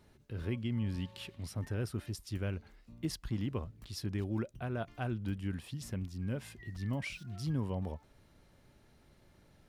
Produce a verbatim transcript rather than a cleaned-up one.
Reggae Music. On s'intéresse au festival Esprit Libre qui se déroule à la Halle de Dieulefit samedi neuf et dimanche dix novembre.